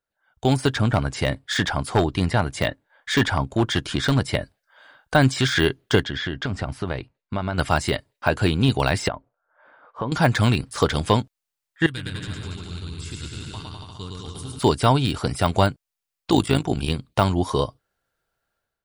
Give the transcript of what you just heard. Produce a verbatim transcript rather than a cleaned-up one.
公司成长的钱，市场错误定价的钱，市场估值提升的钱。但其实这只是正向思维，慢慢的发现还可以逆过来想。横看成岭侧成峰。日本人传说有趣的对话和投资做交易很相关，杜鹃不明当如何？